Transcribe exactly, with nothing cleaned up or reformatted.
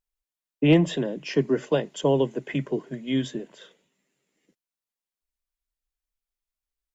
The Internet should reflect all of the people who use it.